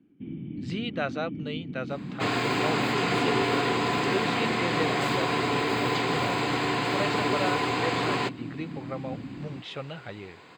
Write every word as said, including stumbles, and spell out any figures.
जि दाजाब नै दाजाब थामखौ मावफुंनायजों जौसिन गेजेर आनजादनि उनथिंआव फरायसाफोरा बेचलारनि डिग्री प्रग्रामाव मुं थिसननो हायो।